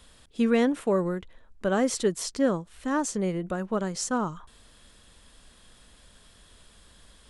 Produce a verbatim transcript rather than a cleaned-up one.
He ran forward, but I stood still, fascinated by what I saw.